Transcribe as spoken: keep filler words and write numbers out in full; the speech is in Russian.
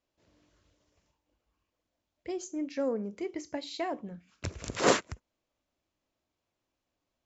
песня jony ты беспощадна